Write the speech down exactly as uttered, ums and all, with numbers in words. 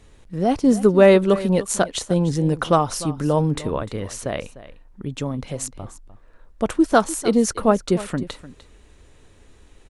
That is the way of looking at such things in the class you belong to, I dare say, rejoined Hesper. But with us it is quite different.